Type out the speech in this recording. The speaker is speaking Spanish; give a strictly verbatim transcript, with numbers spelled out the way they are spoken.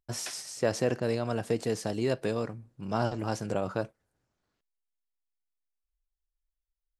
se acerca, digamos, la fecha de salida, peor, más los hacen trabajar.